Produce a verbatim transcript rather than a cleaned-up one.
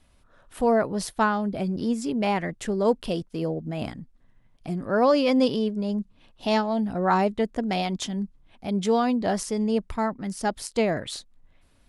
for it was found an easy matter to locate the old man, and early in the evening Helen arrived at the mansion and joined us in the apartments upstairs.